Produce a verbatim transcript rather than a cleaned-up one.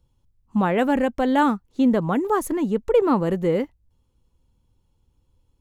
மழை வர்றப்பல்லாம் இந்த மண் வாசனை எப்படிம்மா வருது?